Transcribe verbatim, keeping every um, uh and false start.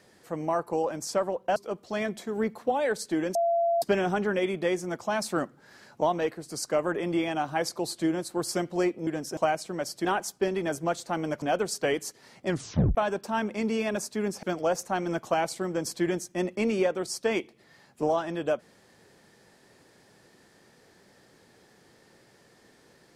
From Markle and several a plan to require students to spend one hundred eighty days in the classroom. Lawmakers discovered Indiana high school students were simply students in the classroom as students not spending as much time in the in other states. And by the time Indiana students spent less time in the classroom than students in any other state. The law ended up